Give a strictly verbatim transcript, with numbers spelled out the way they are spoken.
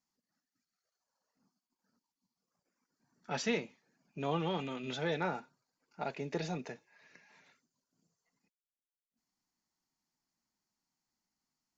¿Ah, sí? No, no, no, no sabía nada. Ah, qué interesante.